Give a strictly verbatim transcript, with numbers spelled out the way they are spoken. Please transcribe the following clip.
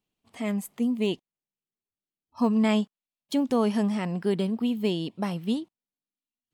Times tiếng Việt. Hôm nay, chúng tôi hân hạnh gửi đến quý vị bài viết